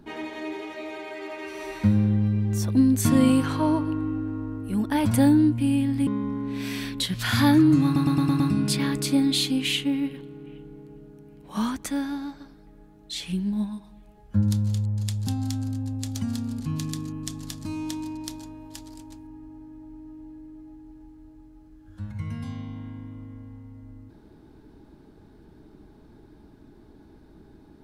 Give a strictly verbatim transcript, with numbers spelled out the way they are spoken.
从此以后，用爱等比例，只盼望家间稀释我的寂寞。